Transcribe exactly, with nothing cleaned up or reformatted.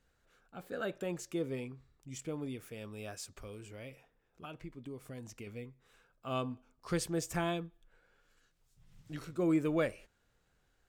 I feel like Thanksgiving you spend with your family, I suppose, right? A lot of people do a Friendsgiving. Um, Christmas time, you could go either way.